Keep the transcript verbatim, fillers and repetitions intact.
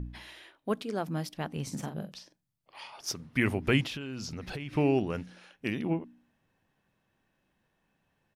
What do you love most about the eastern suburbs? Oh, it's the beautiful beaches and the people, and it,